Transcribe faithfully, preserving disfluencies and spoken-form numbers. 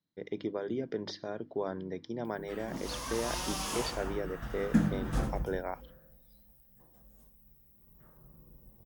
Equivalia pensar quan, de quina manera es feia i què s'havia de fer en aplegar.